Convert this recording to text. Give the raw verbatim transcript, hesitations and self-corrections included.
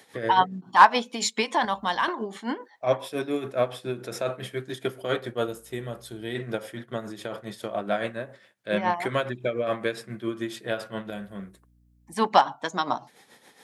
Okay. Ähm, darf ich dich später noch mal anrufen? Absolut, absolut. Das hat mich wirklich gefreut, über das Thema zu reden. Da fühlt man sich auch nicht so alleine. Ähm, Ja. kümmere dich aber am besten du dich erst mal um deinen Hund. Super, das machen wir.